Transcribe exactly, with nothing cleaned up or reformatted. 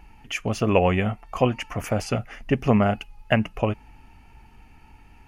Page was a lawyer, college professor, diplomat, and politician.